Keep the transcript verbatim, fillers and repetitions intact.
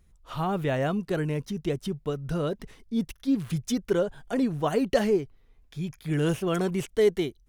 हा व्यायाम करण्याची त्याची पद्धत इतकी विचित्र आणि वाईट आहे की किळसवाणं दिसतंय ते.